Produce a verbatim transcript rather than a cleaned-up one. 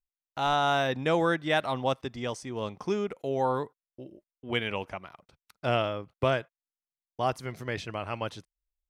Uh, no word yet on what the D L C will include or when it'll come out. Uh, but lots of information about how much it's